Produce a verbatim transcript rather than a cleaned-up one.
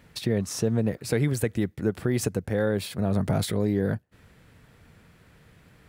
year in seminary. So he was like the the priest at the parish when I was on pastoral year.